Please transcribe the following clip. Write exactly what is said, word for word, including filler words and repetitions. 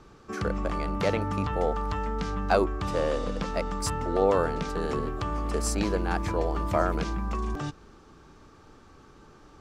tripping and getting people out to explore and to, to see the natural environment.